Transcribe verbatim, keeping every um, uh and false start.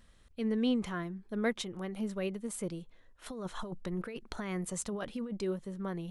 In the meantime, the merchant went his way to the city, full of hope and great plans as to what he would do with his money.